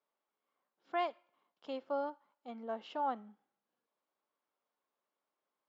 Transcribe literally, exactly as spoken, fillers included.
Fred Keifer and Lashawn